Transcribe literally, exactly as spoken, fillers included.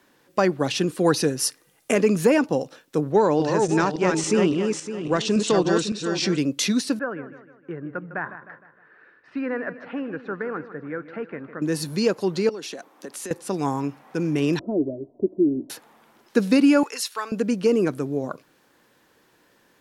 by Russian forces. An example, the world has not yet seen Russian soldiers shooting two civilians in the back. C N N obtained the surveillance video taken from this vehicle dealership that sits along the main highway to Kyiv. The video is from the beginning of the war.